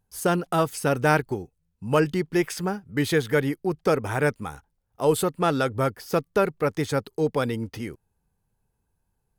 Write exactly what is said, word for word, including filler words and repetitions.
सन of सरदारको मल्टिप्लेक्समा, विशेष गरी उत्तर भारतमा, औसतमा लगभग सत्तर प्रतिसत ओपनिङ थियो।